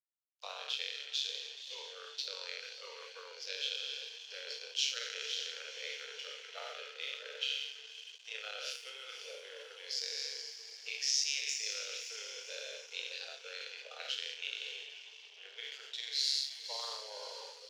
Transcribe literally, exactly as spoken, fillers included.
climate change and over-tilling and over-fertilization, there's been shrinkage in the amount of acreage or productive acreage. The amount of food that we are producing exceeds the amount of food that eight and a half billion people actually need. We produce far more